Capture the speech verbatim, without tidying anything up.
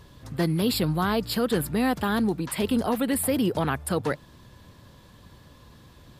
The nationwide Children's Marathon will be taking over the city on October